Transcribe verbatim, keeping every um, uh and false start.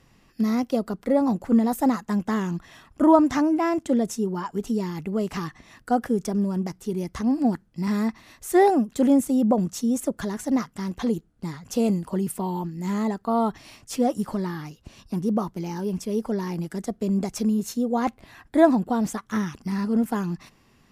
นะเกี่ยวกับเรื่องของคุณลักษณะต่างๆรวมทั้งด้านจุลชีววิทยาด้วยค่ะก็คือจำนวนแบคทีเรียทั้งหมดนะคะซึ่งจุลินทรีย์บ่งชี้สุขลักษณะการผลิตนะเช่นโคลิฟอร์มนะแล้วก็เชื้ออีโคไลอย่างที่บอกไปแล้วอย่างเชื้ออีโคไลเนี่ยก็จะเป็นดัชนีชี้วัดเรื่องของความสะอาดนะคะคุณผู้ฟัง